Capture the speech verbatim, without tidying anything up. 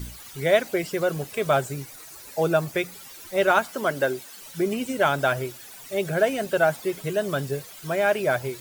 गैर पेशेवर मुक्केबाज़ी ओलंपिक ऐं राष्ट्रमंडल ॿिन्ही जी रांदि आहे ऐं घणई अंतर्राष्ट्रीय खेलनि मंझि मयारी आहे।